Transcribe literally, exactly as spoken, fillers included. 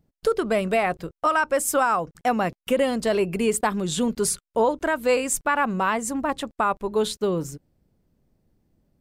Tudo bem, Beto? Olá, pessoal! É uma grande alegria estarmos juntos outra vez para mais um bate-papo gostoso.